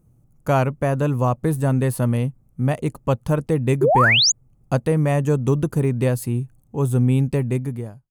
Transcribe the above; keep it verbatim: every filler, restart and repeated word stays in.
ਘਰ ਪੈਦਲ ਵਾਪਸ ਜਾਂਦੇ ਸਮੇਂ ਮੈਂ ਇੱਕ ਪੱਥਰ 'ਤੇ ਡਿੱਗ ਪਿਆ ਅਤੇ ਮੈਂ ਜੋ ਦੁੱਧ ਖ਼ਰੀਦਿਆ ਸੀ ਉਹ ਜ਼ਮੀਨ 'ਤੇ ਡਿੱਗ ਗਿਆ।